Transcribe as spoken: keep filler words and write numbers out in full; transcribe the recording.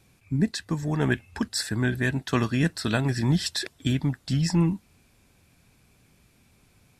Mitbewohner mit Putzfimmel werden toleriert, solange sie nicht eben diesen